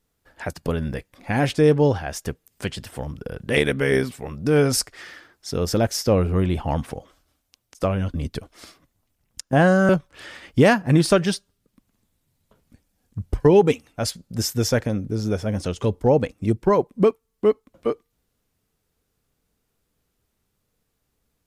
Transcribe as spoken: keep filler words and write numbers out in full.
has to put in the hash table, has to fetch it from the database, from disk. So select star is really harmful. Star you don't need to. Uh, yeah, and you start just probing. That's this is the second. This is the second star. It's called probing. You probe. Boop, boop, boop.